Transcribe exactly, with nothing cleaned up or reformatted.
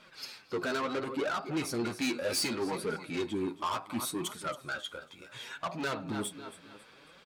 تو کہنا مطلب ہے کہ اپنی سنگتی ایسے لوگوں سے رکھیے جو آپ کی سوچ کے ساتھ میچ کرتی ہے. اپنا دوست